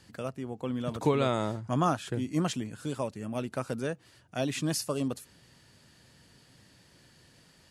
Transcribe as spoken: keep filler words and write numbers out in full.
קראתי בו כל מילה בתפילה. ממש, כי אמא שלי הכריחה אותי, אמרה לי, קח את זה. היה לי שני ספרים בתפילה.